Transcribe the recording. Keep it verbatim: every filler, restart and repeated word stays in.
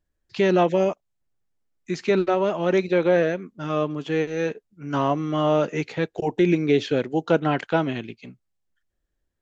इसके अलावा इसके अलावा और एक जगह है, अ, मुझे नाम, अ, एक है कोटिलिंगेश्वर, वो कर्नाटका में है लेकिन।